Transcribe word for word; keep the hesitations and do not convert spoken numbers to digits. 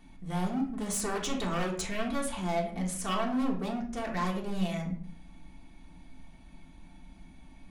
Then the soldier dolly turned his head and solemnly winked at Raggedy Ann.